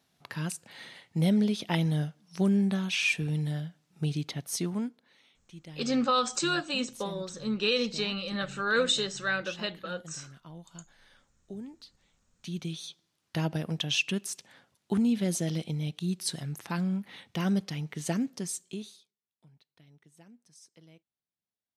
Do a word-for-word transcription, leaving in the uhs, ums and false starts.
Podcast, nämlich eine wunderschöne Meditation. It involves two of these bowls engaging in a ferocious round of headbutts. Und die dich dabei unterstützt, universelle Energie zu empfangen, damit dein gesamtes Ich und dein gesamtes Elekt